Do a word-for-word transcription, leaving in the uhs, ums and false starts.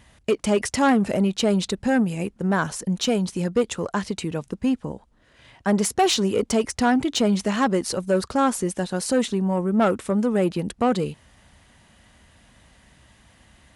It takes time for any change to permeate the mass and change the habitual attitude of the people. And especially it takes time to change the habits of those classes that are socially more remote from the radiant body.